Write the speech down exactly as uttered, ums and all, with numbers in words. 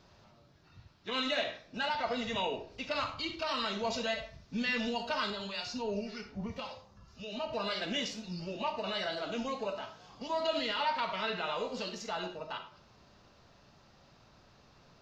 Jamani je, nala ka penyi ma o. Ikana ikana na iwo so de me mo kana nyamwe asno ube ube ka. Mo ma ko na ira me mo ma ko na ira ira me mo ko ta. Mo do mi ala ka banale dala o ko so ndisi ka le ko ta.